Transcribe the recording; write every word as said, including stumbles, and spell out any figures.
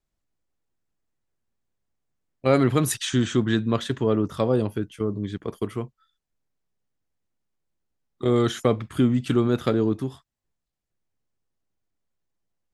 Ouais, mais le problème, c'est que je, suis je suis obligé de marcher pour aller au travail, en fait, tu vois, donc j'ai pas trop le choix. Euh, je fais à peu près huit kilomètres aller-retour.